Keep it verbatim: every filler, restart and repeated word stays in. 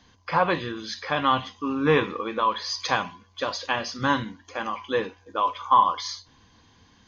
Cabbages cannot live without stem, just as men cannot live without hearts.